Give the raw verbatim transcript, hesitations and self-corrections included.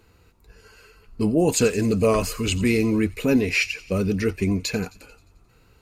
The water in the bath was being replenished by the dripping tap.